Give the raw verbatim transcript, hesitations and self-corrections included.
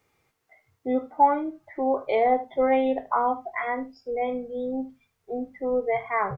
You point to a trail of ants leading into the house.